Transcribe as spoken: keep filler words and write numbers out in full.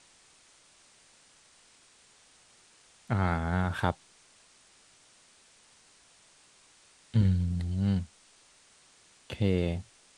อ่าครับอืมโอเค